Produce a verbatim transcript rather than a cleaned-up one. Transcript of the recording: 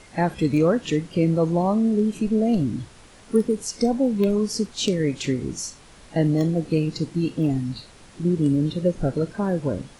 After the orchard came the long leafy lane, with its double rows of cherry trees, and then the gate at the end, leading into the public highway.